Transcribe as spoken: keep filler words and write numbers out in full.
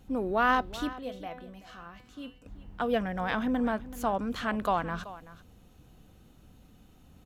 หนูว่าพี่เปลี่ยนแบบดีไหมคะที่เอาอย่างน้อยๆเอาให้มันมาซ้อมทันก่อนนะคะ